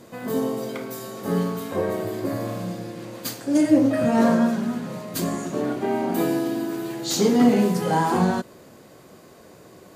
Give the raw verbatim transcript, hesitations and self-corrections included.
Glittering crowns, shimmering clouds.